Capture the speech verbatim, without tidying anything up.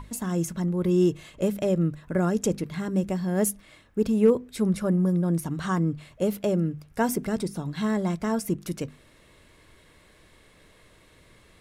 ไซสุพรรณบุรี เอฟ เอ็ม หนึ่งร้อยเจ็ดจุดห้า เมกะเฮิรตซ์วิทยุชุมชนเมืองนนท์สัมพันธ์ เอฟ เอ็ม เก้าสิบเก้าจุดสองห้า และ เก้าสิบจุดเจ็ด